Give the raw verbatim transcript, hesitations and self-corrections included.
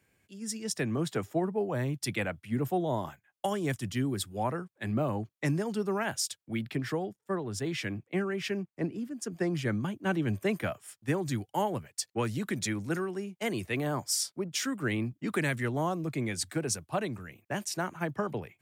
Easiest and most affordable way to get a beautiful lawn. All you have to do is water and mow, and they'll do the rest. Weed control, fertilization, aeration, and even some things you might not even think of. They'll do all of it, while you can do literally anything else. With TruGreen, you can have your lawn looking as good as a putting green. That's not hyperbole.